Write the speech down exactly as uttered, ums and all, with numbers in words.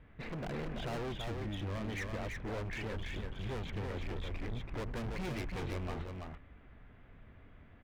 Cały zielony świat łącznie z rozwiązaniem potem chwili to za ma.